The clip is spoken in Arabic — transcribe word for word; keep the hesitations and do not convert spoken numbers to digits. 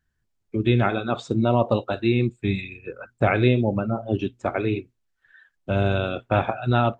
موجودين على نفس النمط القديم في التعليم ومناهج التعليم. آه، فأنا